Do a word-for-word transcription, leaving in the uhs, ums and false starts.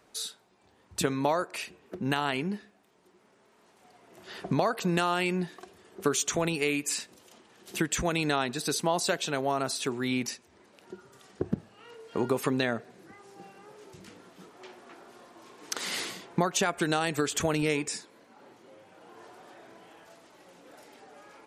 to Mark nine. Mark nine, verse twenty-eight through twenty-nine. Just a small section I want us to read. We'll go from there. Mark chapter nine, verse twenty-eight.